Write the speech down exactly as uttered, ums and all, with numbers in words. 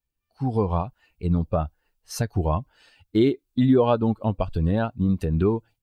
Sakura et non pas Sakura. Et il y aura donc en partenaire Nintendo